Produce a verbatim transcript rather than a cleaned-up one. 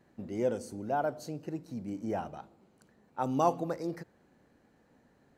da ya rasu larabcin kirki bai iya ba, amma kuma in ka